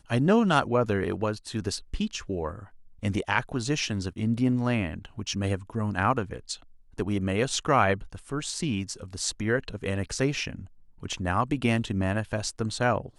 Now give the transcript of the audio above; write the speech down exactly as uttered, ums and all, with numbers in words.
I know not whether it was to this peach war and the acquisitions of Indian land which may have grown out of it, that we may ascribe the first seeds of the spirit of annexation which now began to manifest themselves.